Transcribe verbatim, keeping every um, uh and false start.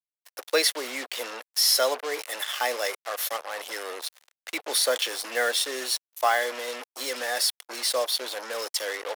the place where you can celebrate and highlight our frontline heroes, people such as nurses, firemen, E M S, police officers, and military at